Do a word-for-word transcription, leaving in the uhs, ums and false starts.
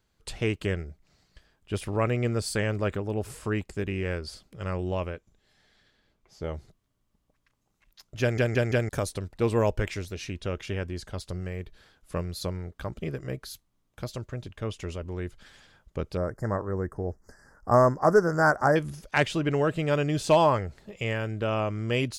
taken, just running in the sand like a little freak that he is, and I love it. So, Jen, Jen, Jen, Jen custom. Those were all pictures that she took. She had these custom made from some company that makes custom printed coasters, I believe. But uh, it came out really cool. Um, other than that, I've actually been working on a new song and uh, made